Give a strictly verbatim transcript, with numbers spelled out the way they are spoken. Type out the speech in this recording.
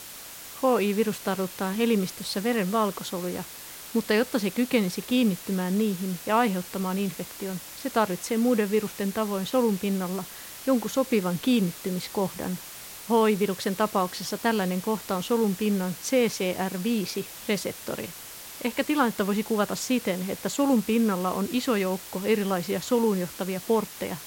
H I-virus tartuttaa elimistössä veren valkosoluja, mutta jotta se kykenisi kiinnittymään niihin ja aiheuttamaan infektion, se tarvitsee muiden virusten tavoin solun pinnalla jonkun sopivan kiinnittymiskohdan. H I-viruksen tapauksessa tällainen kohta on solun pinnan C C R viisi -reseptori. Ehkä tilannetta voisi kuvata siten, että solun pinnalla on iso joukko erilaisia soluun johtavia portteja,